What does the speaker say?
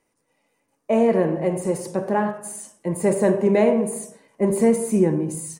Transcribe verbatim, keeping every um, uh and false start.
Eran en ses patratgs, en ses sentiments, en ses siemis.